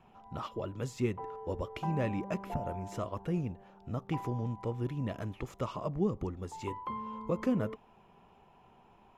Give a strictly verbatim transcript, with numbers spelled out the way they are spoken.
نحو المسجد، وبقينا لأكثر من ساعتين نقف منتظرين أن تفتح أبواب المسجد. وكانت